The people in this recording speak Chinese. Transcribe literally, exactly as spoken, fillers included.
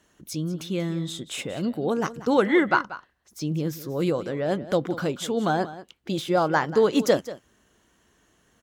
今天是全国懒惰日吧？今天所有的人都不可以出门，必须要懒惰一整。